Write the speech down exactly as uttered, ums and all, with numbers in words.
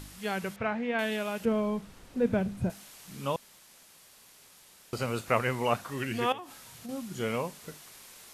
Já do Prahy a jela do Liberce. No, to jsem ve správném vlaku, když... No. Dobře, no, tak